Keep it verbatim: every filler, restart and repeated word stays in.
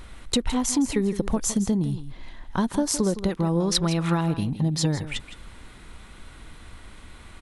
After passing through the Port Saint-Denis, Athos looked at Raoul's way of riding and observed,